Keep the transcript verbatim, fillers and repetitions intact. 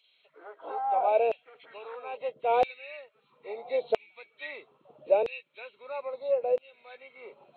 हमारे कोरोना के काल में इनकी संपत्ति यानी दस गुना बढ़ गई अडानी अंबानी की।